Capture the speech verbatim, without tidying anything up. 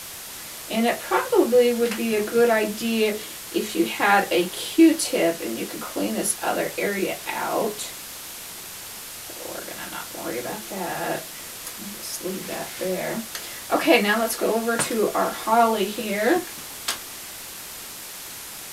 And it probably would be a good idea if you had a Q-tip and you could clean this other area out. But we're going to not worry about that. Just leave that there. Okay, now let's go over to our holly here.